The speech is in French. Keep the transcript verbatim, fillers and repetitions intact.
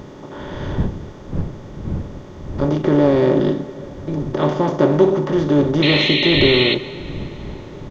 Tandis que les, en France, tu as beaucoup plus de diversité de